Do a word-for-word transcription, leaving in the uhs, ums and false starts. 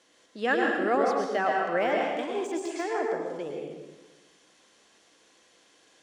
Young girls without bread, that is a terrible thing.